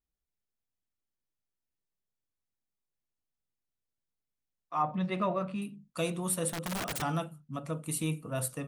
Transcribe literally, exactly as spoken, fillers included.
आपने देखा होगा कि कई दोस्त ऐसे होते हैं जो अचानक मतलब किसी एक रास्ते